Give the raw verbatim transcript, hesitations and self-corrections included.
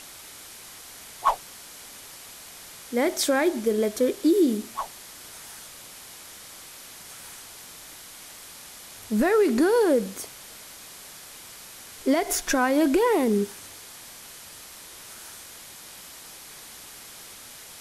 Let's write the letter E. Very good. Let's try again.